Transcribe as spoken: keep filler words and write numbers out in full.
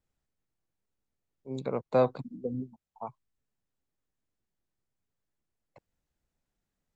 جربتها وكانت جميلة بصراحة.